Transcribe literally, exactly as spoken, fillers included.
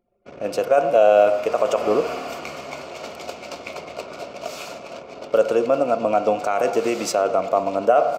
Handset kan uh, kita kocok dulu. Pada terima dengan mengandung karet, jadi bisa gampang mengendap.